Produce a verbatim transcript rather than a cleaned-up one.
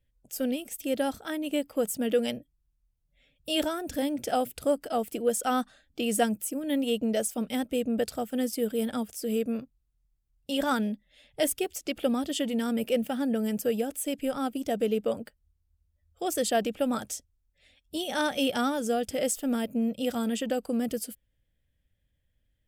Zunächst jedoch einige Kurzmeldungen. Iran drängt auf Druck auf die U S A, die Sanktionen gegen das vom Erdbeben betroffene Syrien aufzuheben. Iran: Es gibt diplomatische Dynamik in Verhandlungen zur J C P O A-Wiederbelebung. Russischer Diplomat: I A E A sollte es vermeiden, iranische Dokumente zu